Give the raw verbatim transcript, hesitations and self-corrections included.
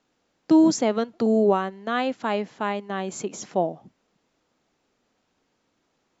two seven two one nine five five nine six four